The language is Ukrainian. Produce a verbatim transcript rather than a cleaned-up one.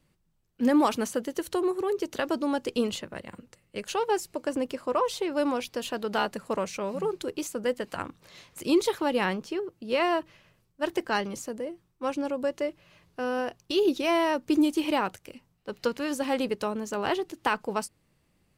не можна садити в тому ґрунті, треба думати інші варіанти. Якщо у вас показники хороші, ви можете ще додати хорошого ґрунту і садити там. З інших варіантів є вертикальні сади, можна робити, і є підняті грядки. Тобто ви взагалі від того не залежите. Так, у вас